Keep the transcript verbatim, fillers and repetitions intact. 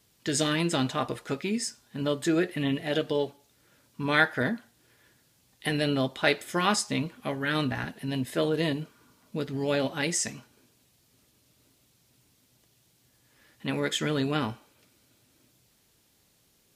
designs on top of cookies, and they'll do it in an edible marker, and then they'll pipe frosting around that and then fill it in with royal icing. And it works really well.